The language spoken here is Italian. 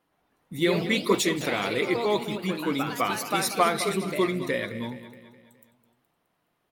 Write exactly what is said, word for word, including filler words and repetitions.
Vi è un picco centrale e pochi piccoli impasti sparsi su tutto l'interno.